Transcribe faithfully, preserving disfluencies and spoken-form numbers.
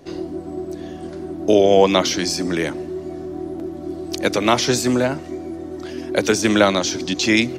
о нашей земле. Это наша земля, это земля наших детей,